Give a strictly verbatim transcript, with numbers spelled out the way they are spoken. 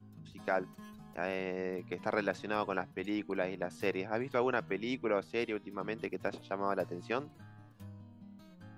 musical eh, que está relacionado con las películas y las series. ¿Has visto alguna película o serie últimamente que te haya llamado la atención?